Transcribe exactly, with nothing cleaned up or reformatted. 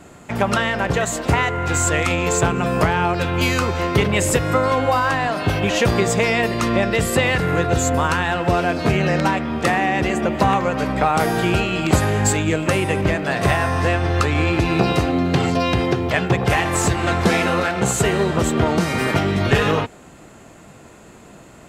Come on, I just had to say, son, I'm proud of you. Can you sit for a while? He shook his head and he said with a smile, what I'd really like, Dad, is to borrow the car keys. See you later, can I have them, please? And the cat's in the cradle and the silver spoon.